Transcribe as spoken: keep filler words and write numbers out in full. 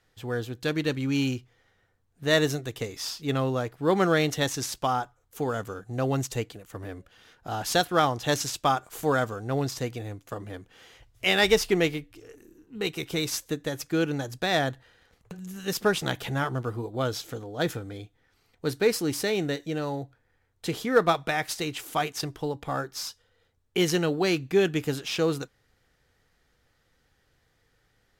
Whereas with W W E, that isn't the case. You know, like Roman Reigns has his spot forever. No one's taking it from him. Uh, Seth Rollins has his spot forever. No one's taking him from him. And I guess you can make a, make a case that that's good and that's bad. This person, I cannot remember who it was for the life of me, was basically saying that, you know, to hear about backstage fights and pull-aparts is in a way good because it shows that